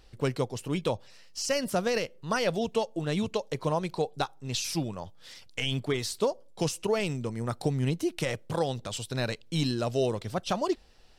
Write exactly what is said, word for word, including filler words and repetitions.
quel che ho costruito senza avere mai avuto un aiuto economico da nessuno, e in questo costruendomi una community che è pronta a sostenere il lavoro che facciamo